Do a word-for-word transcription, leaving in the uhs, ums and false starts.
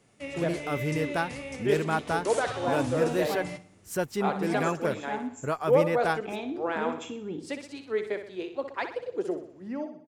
उनी अभिनेता, निर्माता र निर्देशक सचिन पिलगाउँकर र अभिनेता